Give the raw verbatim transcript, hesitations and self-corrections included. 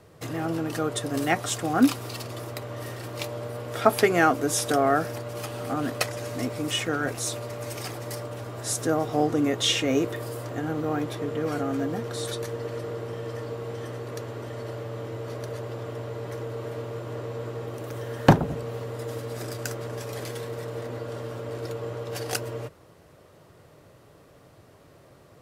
Now I'm going to go to the next one, puffing out the star on it, making sure it's still holding its shape, and I'm going to do it on the next.